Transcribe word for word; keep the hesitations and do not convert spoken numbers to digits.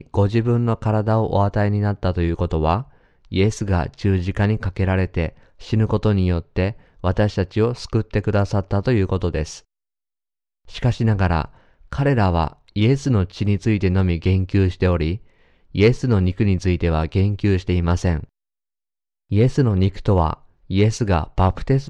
ご自分の体をお与えになったということは、イエスが十字架にかけられて死ぬことによって私たちを救ってくださったということです。しかしながら、彼らはイエスの血についてのみ言及しており、イエスの肉については言及していません。イエスの肉とは、イエスがバプテス